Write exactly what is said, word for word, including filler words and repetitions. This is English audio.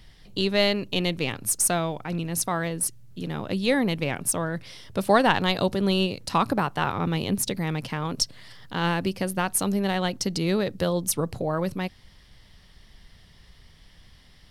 even in advance. So, I mean, as far as, you know, a year in advance or before that. And I openly talk about that on my Instagram account uh, because that's something that I like to do. It builds rapport with my